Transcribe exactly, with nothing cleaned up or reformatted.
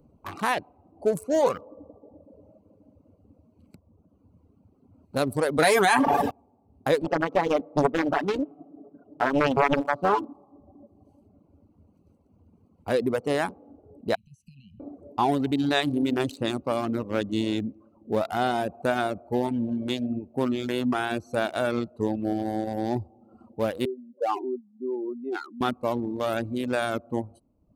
ahad, kufur. Dalam surat Ibrahim ya. Ayat kita baca ayat tiga puluh empat ni. Halaman dua enam kosong. Ayat dibaca ya. Di atas sekali. A'udzubillahi minasyaitonir rajim. Wa atakum min kulli ma sa'altumuh wa in ta'uddu ni'matallahi la tuhsuha.